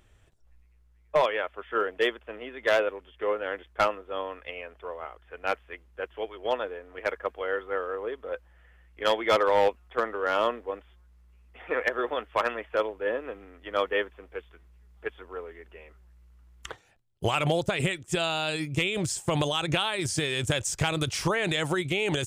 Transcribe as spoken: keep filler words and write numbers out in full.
Oh, yeah, for sure. And Davidson, he's a guy that'll just go in there and just pound the zone and throw outs. And that's that's what we wanted. And we had a couple errors there early, but, you know, we got it all turned around once you know, everyone finally settled in. And, you know, Davidson pitched a, pitched a really good game. A lot of multi-hit uh, games from a lot of guys. It's, that's kind of the trend every game. And